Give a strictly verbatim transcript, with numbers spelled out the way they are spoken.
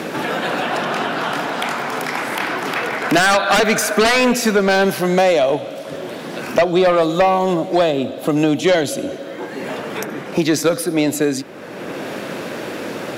Now, I've explained to the man from Mayo that we are a long way from New Jersey. He just looks at me and says,